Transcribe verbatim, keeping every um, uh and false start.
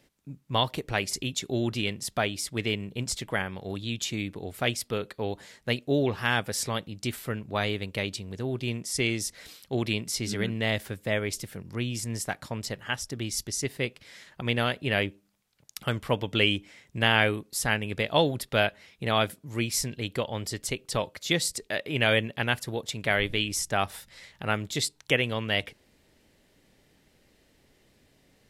marketplace, each audience base within Instagram or YouTube or Facebook, or they all have a slightly different way of engaging with audiences. Audiences mm-hmm. are in there for various different reasons. That content has to be specific. I mean, I, you know, I'm probably now sounding a bit old, but, you know, I've recently got onto TikTok just, uh, you know, and, and after watching Gary Vee's stuff, and I'm just getting on there